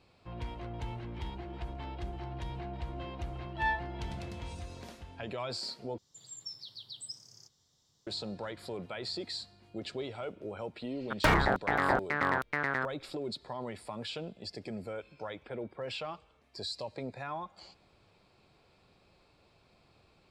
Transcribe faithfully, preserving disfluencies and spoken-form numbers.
Hey guys, welcome to some brake fluid basics, which we hope will help you when choosing brake fluid. Brake fluid's primary function is to convert brake pedal pressure to stopping power